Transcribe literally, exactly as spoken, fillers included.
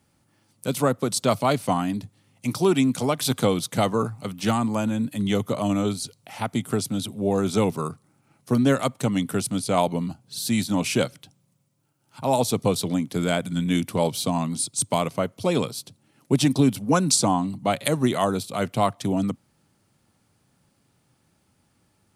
That's where I put stuff I find, including Calexico's cover of John Lennon and Yoko Ono's Happy Christmas, War is Over from their upcoming Christmas album, Seasonal Shift. I'll also post a link to that in the new twelve songs Spotify playlist, which includes one song by every artist I've talked to on the